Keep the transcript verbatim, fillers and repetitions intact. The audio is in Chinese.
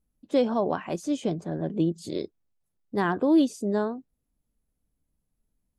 最后我还是选择了离职。那路易斯呢？